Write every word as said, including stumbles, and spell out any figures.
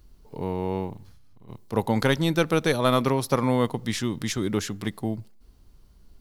pro konkrétní interprety, ale na druhou stranu jako píšu, píšu i do šuplíku